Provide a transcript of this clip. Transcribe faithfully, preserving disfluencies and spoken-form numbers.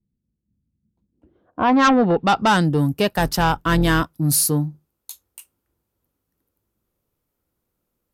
Anyanwụ bụ kpakpando nke kacha anya nso.